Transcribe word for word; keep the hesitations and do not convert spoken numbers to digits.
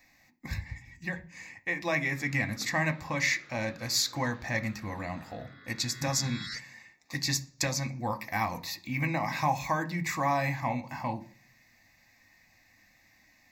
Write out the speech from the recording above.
you're it like it's again it's trying to push a, a square peg into a round hole. It just doesn't it just doesn't work out. Even though how hard you try, how how